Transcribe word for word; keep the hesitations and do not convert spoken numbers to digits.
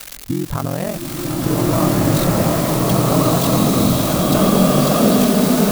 이 단어에 들어가 있습니다.